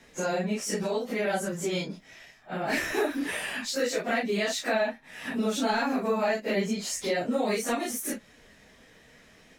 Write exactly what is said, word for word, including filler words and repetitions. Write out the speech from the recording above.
Миксидол три раза в день. Что еще? Пробежка нужна, бывает периодически. Ну и самодисциплина.